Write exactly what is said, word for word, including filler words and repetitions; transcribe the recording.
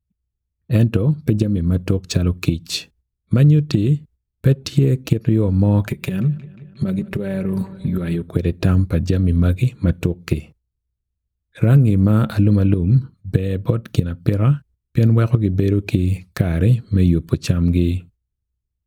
ento pe jami matut calo kic ma nyuti pe tye kit yo mo keken ma gitwero ywayo kwede tam pa jami magi matukki. Rangi ma alum alum ber bot kin apita pien weko gibedo ki kari me yubo camgi.